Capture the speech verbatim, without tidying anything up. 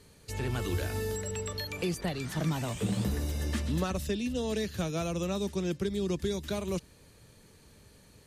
Extremadura. Estar informado. Marcelino Oreja, galardonado con el Premio Europeo Carlos